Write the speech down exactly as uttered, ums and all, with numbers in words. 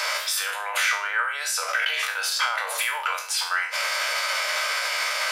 Several offshore areas are protected as part of the Auckland Submarine.